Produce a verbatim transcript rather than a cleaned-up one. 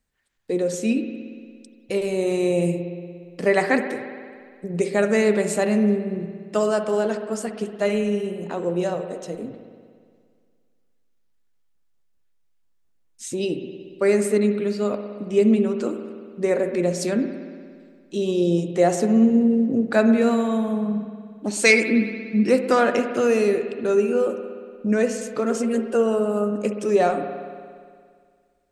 pero sí eh, relajarte, dejar de pensar en toda, todas las cosas que estáis agobiados, ¿cachai? Sí, pueden ser incluso diez minutos de respiración y te hace un, un cambio, no sé, esto, esto de, lo digo, no es conocimiento estudiado,